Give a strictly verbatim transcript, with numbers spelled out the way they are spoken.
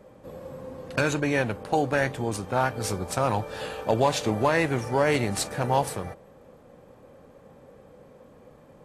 As I began to pull back towards the darkness of the tunnel, I watched a wave of radiance come off them.